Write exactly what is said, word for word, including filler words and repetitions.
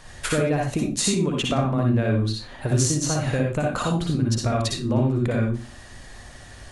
Afraid I think too much about my nose, ever since I heard that compliment about it long ago.